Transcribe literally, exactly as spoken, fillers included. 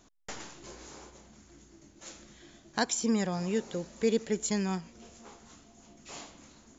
оксимирон ютуб переплетено